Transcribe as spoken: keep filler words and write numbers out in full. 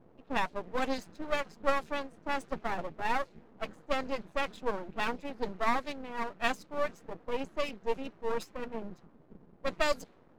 recap of what his two ex-girlfriends testified about, extended sexual encounters involving male escorts that they say Diddy forced them into. The feds